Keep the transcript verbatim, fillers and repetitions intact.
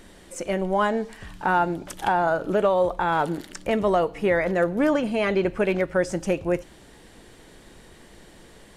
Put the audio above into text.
In one um, uh, little um, envelope here, and they're really handy to put in your purse and take with you.